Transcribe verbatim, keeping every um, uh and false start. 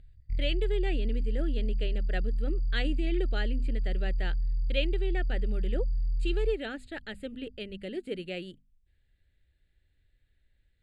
రెండువేల ఎనిమిదిలో ఎన్నికైన ప్రభుత్వం ఐదేళ్లు పాలించిన తర్వాత రెండువేల పదమూడులో చివరి రాష్ట్ర అసెంబ్లీ ఎన్నికలు జరిగాయి.